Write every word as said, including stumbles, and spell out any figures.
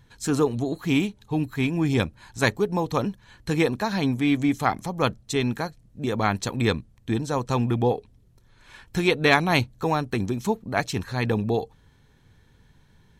sử dụng vũ khí, hung khí nguy hiểm, giải quyết mâu thuẫn, thực hiện các hành vi vi phạm pháp luật trên các địa bàn trọng điểm, tuyến giao thông đường bộ. Thực hiện đề án này, Công an tỉnh Vĩnh Phúc đã triển khai đồng bộ